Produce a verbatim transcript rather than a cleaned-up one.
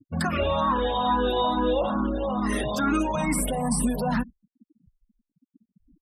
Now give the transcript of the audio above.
Come on, through the wastelands, through the